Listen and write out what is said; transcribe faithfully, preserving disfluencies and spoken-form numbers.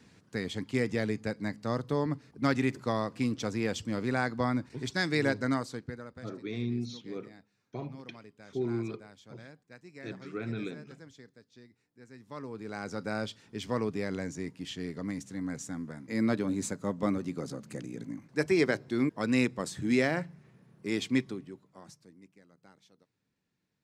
Teljesen kiegyenlítettnek tartom. Nagy ritka kincs az ilyesmi a világban, és nem véletlen az, hogy például a pesti normalitás lázadása lett. Tehát igen, ha így ez nem sértettség, de ez egy valódi lázadás és valódi ellenzékiség a mainstreammel szemben. Én nagyon hiszek abban, hogy igazat kell írni. De tévedtünk, a nép az hülye, és mi tudjuk azt, hogy mi kell a társadalom.